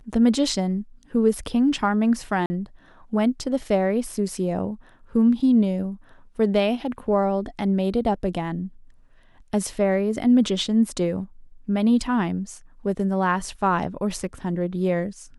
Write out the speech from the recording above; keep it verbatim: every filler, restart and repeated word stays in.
The magician, who was King Charming's friend, went to the fairy Soussio, whom he knew, for they had quarreled and made it up again, as fairies and magicians do, many times within the last five or six hundred years.